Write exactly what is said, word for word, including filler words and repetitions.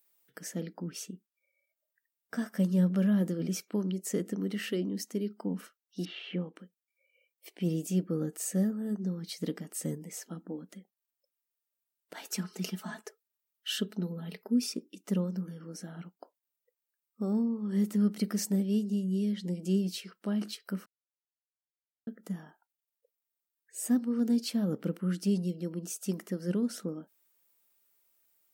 с Алькусей. Как они обрадовались, помнится, этому решению стариков. Еще бы! Впереди была целая ночь драгоценной свободы. — Пойдем на Леваду, — шепнула Алькуся и тронула его за руку. О, этого прикосновения нежных девичьих пальчиков! Когда? С самого начала пробуждения в нем инстинкта взрослого